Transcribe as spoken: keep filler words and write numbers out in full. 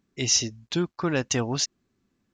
et ses deux collatéraux